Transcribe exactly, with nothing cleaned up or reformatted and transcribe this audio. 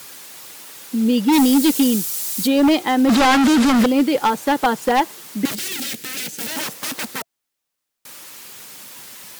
मिगी निं जकीन जे में ऐमज़ान दे जंगलें दे आस्सै पास्सै बिजली